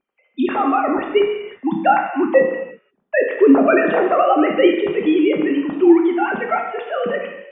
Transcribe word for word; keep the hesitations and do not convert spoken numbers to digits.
Ihan varmasti, mutta, mutta et kuinka paljon se on tavallaan meistä itsestä kiinni, että me niinku tulkitaan se katse sellaiseksi